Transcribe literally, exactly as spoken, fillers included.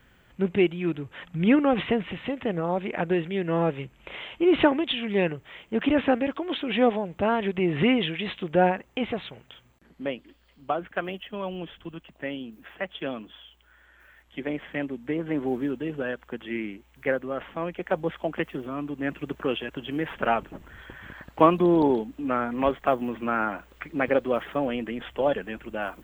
no período mil novecentos e sessenta e nove a dois mil e nove. Inicialmente, Juliano, eu queria saber como surgiu a vontade, o desejo de estudar esse assunto. Bem, basicamente é um estudo que tem sete anos, que vem sendo desenvolvido desde a época de graduação e que acabou se concretizando dentro do projeto de mestrado. Quando na, nós estávamos na, na graduação ainda em História, dentro da